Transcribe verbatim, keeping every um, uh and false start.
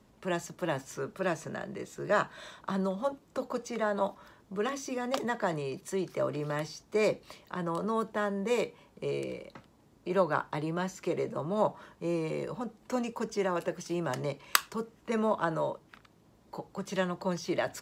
プラスプラスプラスなんですが、あのほんとこちらのブラシがね中についておりまして、あの濃淡で、えー、色がありますけれども、えー、本当にこちら私今ねとってもあの こ, こちらのコンシーラー